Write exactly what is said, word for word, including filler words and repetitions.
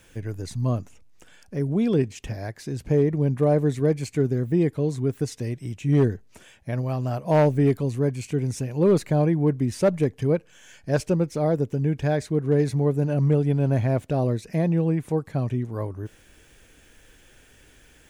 later this month. A wheelage tax is paid when drivers register their vehicles with the state each year. And while not all vehicles registered in Saint Louis County would be subject to it, estimates are that the new tax would raise more than a million and a half dollars annually for county road repairs.